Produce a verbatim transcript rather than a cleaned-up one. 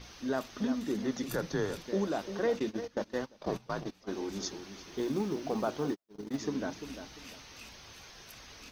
la plume de l'éducateur ou la craie de l'éducateur combat le terrorisme. Et nous, nous combattons le terrorisme dans